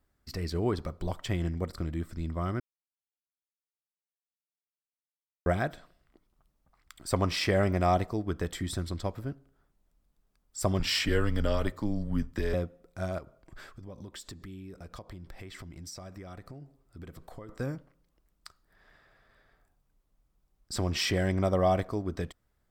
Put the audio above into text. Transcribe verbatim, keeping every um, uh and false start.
these days are always about blockchain and what it's going to do for the environment. Brad, someone sharing an article with their two cents on top of it. Someone sharing an article with their uh, with what looks to be a copy and paste from inside the article, a bit of a quote there. Someone sharing another article with their